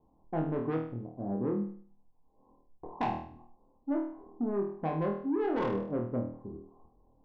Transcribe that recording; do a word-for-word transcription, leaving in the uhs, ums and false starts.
And the Gryphon added, "Come, let's hear some of your adventures."